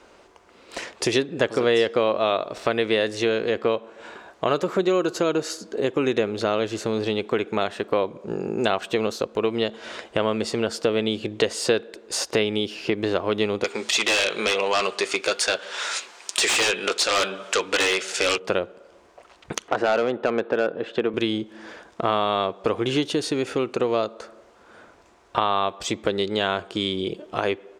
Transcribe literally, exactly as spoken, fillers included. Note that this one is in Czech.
Což je takovej jako uh, funny věc, že jako ono to chodilo docela dost jako lidem, záleží samozřejmě, kolik máš jako návštěvnost a podobně. Já mám, myslím, nastavených deset stejných chyb za hodinu, tak mi přijde mailová notifikace, což je docela dobrý filtr. A zároveň tam je teda ještě dobrý a prohlížeče si vyfiltrovat a případně nějaký I